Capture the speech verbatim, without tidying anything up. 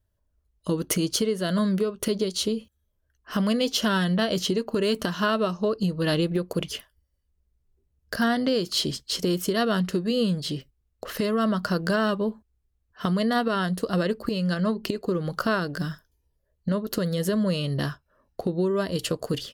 obuteekyereza n'omu by'obutegyeki hamwe n'ekyanda ekirikureeta haabaho ibura ry'ebyokurya. Kandi eki kireetire abantu baingi kufeerwa amaka gaabo hamwe n'abantu abarikwingana obukiikuru mukaaga n'obutonyeze mwenda kuburwa ekyokurya.